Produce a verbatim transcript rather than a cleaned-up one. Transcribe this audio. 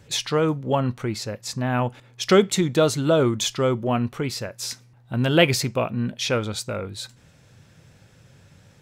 Strobe one presets. Now, Strobe two does load Strobe one presets, and the legacy button shows us those.